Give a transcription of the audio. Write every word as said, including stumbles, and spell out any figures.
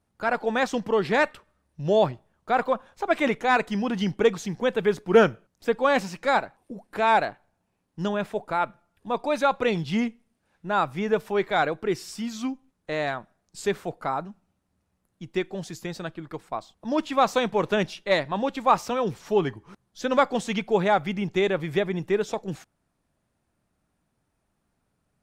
O cara começa um projeto, morre. O cara come... Sabe aquele cara que muda de emprego cinquenta vezes por ano? Você conhece esse cara? O cara não é focado. Uma coisa eu aprendi na vida foi, cara, eu preciso é, ser focado e ter consistência naquilo que eu faço. A motivação é importante? É, mas motivação é um fôlego. Você não vai conseguir correr a vida inteira, viver a vida inteira só com